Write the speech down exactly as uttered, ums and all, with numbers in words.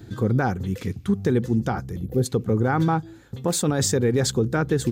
Ricordarvi che tutte le puntate di questo programma possono essere riascoltate su